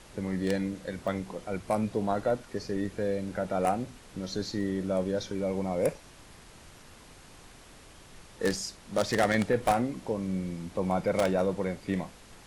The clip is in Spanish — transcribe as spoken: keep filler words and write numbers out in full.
muy bien el pan, el pan tomàquet, que se dice en catalán. No sé si lo habías oído alguna vez. Es básicamente pan con tomate rallado por encima.